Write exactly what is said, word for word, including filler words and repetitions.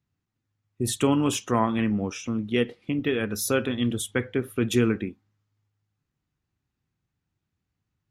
His tone was strong and emotional, yet hinted at a certain introspective fragility.